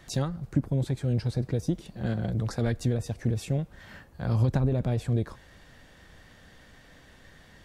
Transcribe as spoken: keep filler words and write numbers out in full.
Tiens, plus prononcé que sur une chaussette classique, euh, donc ça va activer la circulation, euh, retarder l'apparition d'écran.